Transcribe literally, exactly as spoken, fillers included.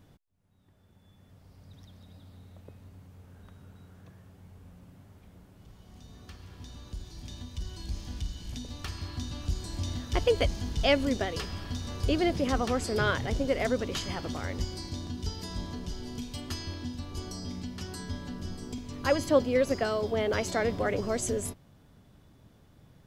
I think that everybody, even if you have a horse or not, I think that everybody should have a barn. I was told years ago when I started boarding horses